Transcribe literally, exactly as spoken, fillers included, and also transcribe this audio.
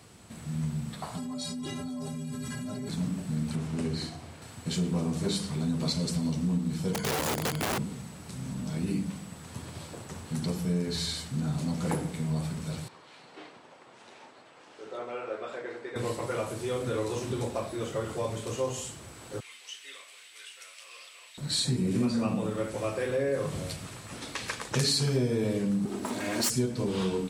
Pues eso es baloncesto. El año pasado estamos muy muy cerca allí, entonces nada, no creo que me va a afectar. De todas maneras, la imagen que se tiene por parte de la afición de los dos últimos partidos que habéis jugado amistosos es muy positiva, muy esperanzadora, ¿no? Sí. Y encima se va a poder ver por la tele, o sea... Es, eh, es cierto